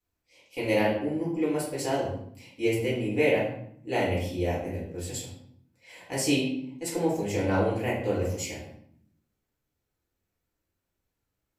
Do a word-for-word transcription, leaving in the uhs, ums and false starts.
Generan un núcleo más pesado y este libera la energía en el proceso. Así es como funciona un reactor de fusión.